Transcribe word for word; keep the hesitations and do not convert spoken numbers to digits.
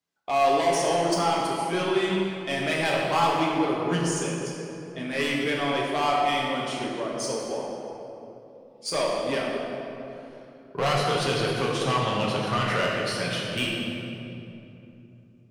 Uh, lost overtime to Philly, and they had a bye week with a reset. And they've been on a five-game win streak right so far. So, yeah. Roscoe says that Coach Tomlin wants a contract extension. He